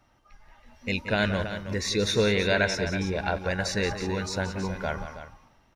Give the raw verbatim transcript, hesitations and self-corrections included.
Elcano, deseoso de llegar a Sevilla, apenas se detuvo en Sanlúcar.